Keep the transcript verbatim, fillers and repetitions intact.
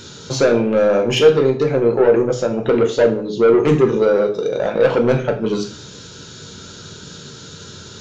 مثلا مش قادر ينتهي من الاو ار اي مثلا، مكلف صعب بالنسبه له، قدر يعني ياخد منحه ماجستير